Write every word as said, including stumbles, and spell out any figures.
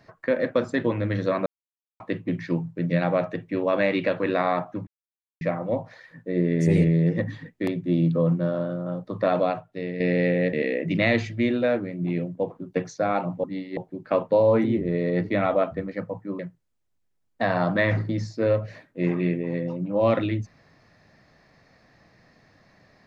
e poi il secondo invece sono andato a parte più giù, quindi è una parte più America, quella più, diciamo, e sì. Quindi con uh, tutta la parte di Nashville, quindi un po' più texano, un po' più, un po' più cowboy, e fino alla parte invece un po' più uh, Memphis, e, e New Orleans.